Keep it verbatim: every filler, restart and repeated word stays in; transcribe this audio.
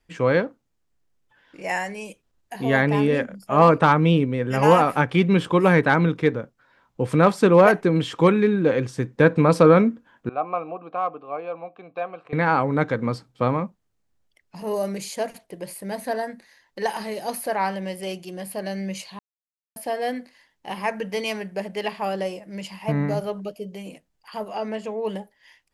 شوية. يعني هو يعني تعميم اه بصراحة. تعميم اللي انا هو عارفة. اكيد مش كله هيتعامل كده. وفي نفس لا. الوقت مش كل ال- الستات مثلا لما المود بتاعها بيتغير ممكن تعمل خناقة او نكد مثلا، فاهمة؟ هو مش شرط، بس مثلا لا هيأثر على مزاجي، مثلا مش ه... مثلا احب الدنيا متبهدلة حواليا، مش هحب امم. اظبط الدنيا، هبقى مشغولة.